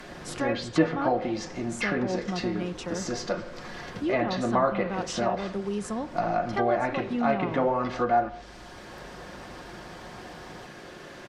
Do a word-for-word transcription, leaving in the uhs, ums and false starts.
there's difficulties intrinsic to the system and to the market itself. Uh, boy, I could I could go on for about